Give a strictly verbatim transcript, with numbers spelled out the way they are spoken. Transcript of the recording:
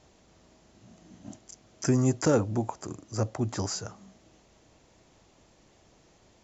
ты не так буквы запустился